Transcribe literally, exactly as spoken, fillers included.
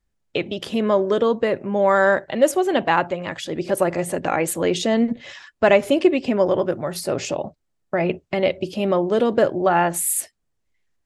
it became a little bit more, and this wasn't a bad thing actually, because like I said, the isolation, but I think it became a little bit more social, right? And it became a little bit less